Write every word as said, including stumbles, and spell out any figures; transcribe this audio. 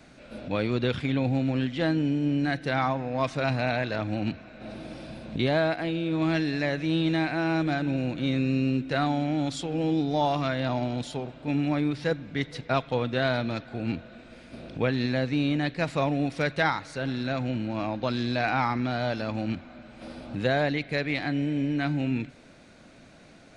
ويدخلهم الجنة عرفها لهم. يا أيها الذين آمنوا إن تنصروا الله ينصركم ويثبت أقدامكم والذين كفروا فتعسا لهم وأضل أعمالهم ذلك بأنهم